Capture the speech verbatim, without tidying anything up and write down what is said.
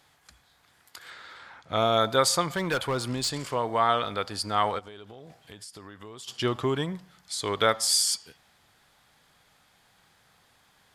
Uh, there's something that was missing for a while and that is now available. It's the reverse geocoding. So that's